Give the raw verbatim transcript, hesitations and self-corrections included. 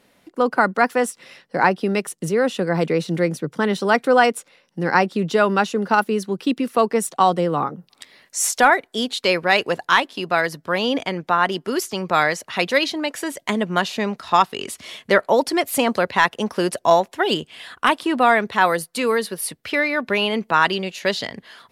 low-carb breakfast, their I Q Mix zero-sugar hydration drinks replenish electrolytes, and their I Q Joe mushroom coffees will keep you focused all day long. Start each day right with I Q Bar's brain and body boosting bars, hydration mixes, and mushroom coffees. Their ultimate sampler pack includes all three. I Q Bar empowers doers with superior brain and body nutrition.